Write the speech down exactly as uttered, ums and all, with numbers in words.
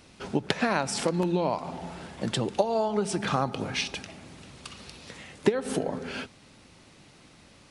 will pass from the law until all is accomplished. Therefore,